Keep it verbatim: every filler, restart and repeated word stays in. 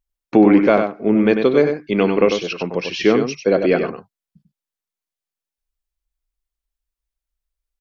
Publicà un mètode i nombroses composicions per a piano.